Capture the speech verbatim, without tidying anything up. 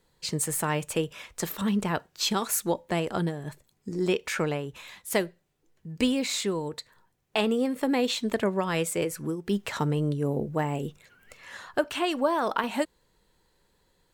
Society to find out just what they unearth, literally. So be assured, any information that arises will be coming your way. Okay, well, I hope